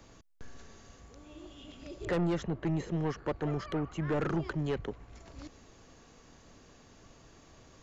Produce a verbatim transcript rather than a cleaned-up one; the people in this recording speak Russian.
Конечно, ты не сможешь, потому что у тебя рук нету.